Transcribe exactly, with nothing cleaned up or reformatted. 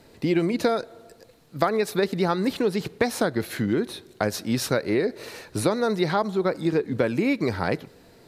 Die Edomiter waren jetzt welche, die haben nicht nur sich besser gefühlt als Israel, sondern sie haben sogar ihre Überlegenheit